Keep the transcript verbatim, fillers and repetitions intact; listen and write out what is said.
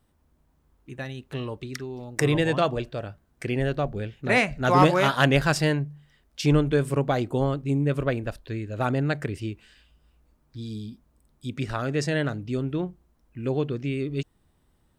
Ήταν η κλοπή του... Κρίνεται το ΑΠΟΕΛ τώρα. Κρίνεται το ΑΠΟΕΛ. Ρε, να, το να δούμε ΑΠΟΕΛ... αν έχασε τσίνον το ευρωπαϊκό, την ευρωπαϊκή ταυτότητα. Θα μένει να κριθεί. Οι, οι πιθανότητες είναι εναντίον του λόγω του ότι